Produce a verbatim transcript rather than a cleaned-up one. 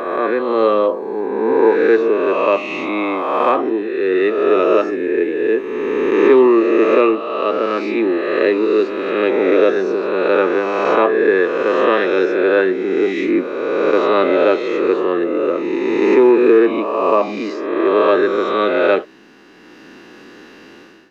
avem o restul de fapt și patru extreme clase diferite. Liceul special Atanasiu, aici sunt mai complicate, în sensul în care avem șapte persoane care se creează din rând și personal didactic și personal nedidactic. Liceul teoretic Baptist, e vorba de personal didactic.